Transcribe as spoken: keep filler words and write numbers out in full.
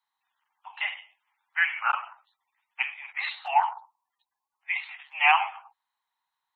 Okay, very well. And in this form, this is now